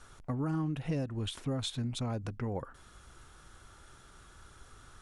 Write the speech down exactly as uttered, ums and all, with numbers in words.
A round head was thrust inside the door.